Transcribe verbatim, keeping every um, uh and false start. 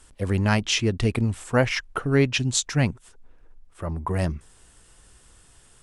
Every night she had taken fresh courage and strength from Grimm.